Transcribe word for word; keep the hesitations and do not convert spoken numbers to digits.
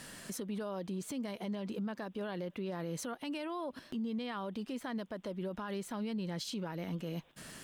ဆိုပြီးတော့ဒီစင်ကိုင် N L D အမတ်ကပြောတာလည်းတွေ့ရတယ်ဆိုတော့အန်ကယ်တို့ဒီနေ့နဲ့ရောဒီကိစ္စနဲ့ပတ်သက်ပြီးတော့ဘာတွေဆောင်ရွက်နေတာရှိပါလဲအန်ကယ်